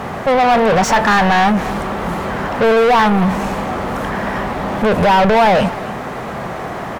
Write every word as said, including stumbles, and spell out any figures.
คือวันหยุดราชการนะรู้หรือยังหยุดยาวด้วย